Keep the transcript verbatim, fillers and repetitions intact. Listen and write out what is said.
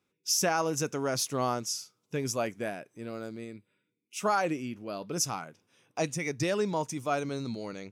salads at the restaurants, things like that. You know what I mean? Try to eat well, but it's hard. I take a daily multivitamin in the morning.